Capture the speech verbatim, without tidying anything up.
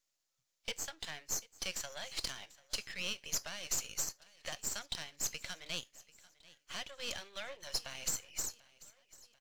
It sometimes takes a lifetime to create these biases that sometimes become innate. How do we unlearn those biases?